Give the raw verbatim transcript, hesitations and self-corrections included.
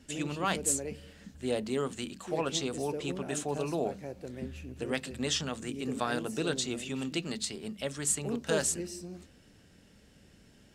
of human rights, the idea of the equality of all people before the law, the recognition of the inviolability of human dignity in every single person,